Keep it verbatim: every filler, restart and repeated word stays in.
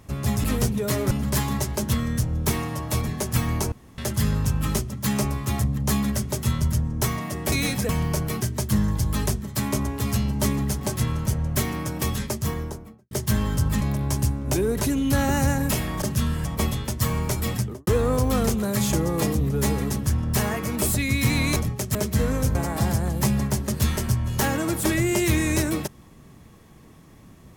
Looking at the room on my shoulder, I can see that goodbye. I know it's real.